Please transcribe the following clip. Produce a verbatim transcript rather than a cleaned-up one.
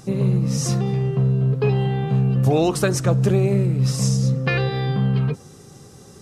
Pulkstens kā trīs,